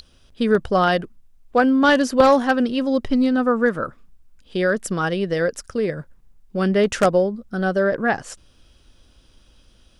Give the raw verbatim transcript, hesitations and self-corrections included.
He replied, "One might as well have an evil opinion of a river. Here it's muddy, there it's clear. One day troubled, another at rest."